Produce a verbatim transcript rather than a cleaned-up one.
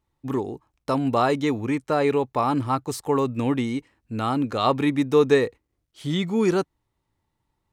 ಒಬ್ರು ತಮ್ ಬಾಯ್ಗೆ ಉರಿತಾ ಇರೋ ಪಾನ್ ಹಾಕುಸ್ಕೊಳೋದ್ ನೋಡಿ ನಾನ್ ಗಾಬ್ರಿ ಬಿದ್ದೋದೆ. ಹೀಗೂ ಇರತ್ತಾ?!